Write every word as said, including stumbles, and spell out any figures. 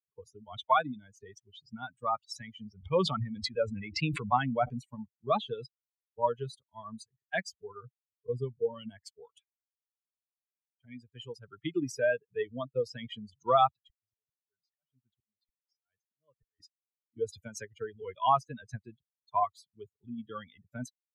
closely watched by the United States, which has not dropped sanctions imposed on him in two thousand eighteen for buying weapons from Russia's largest arms exporter, Rosoboronexport. Chinese officials have repeatedly said they want those sanctions dropped. U S Defense Secretary Lloyd Austin attempted talks with Lee during a defense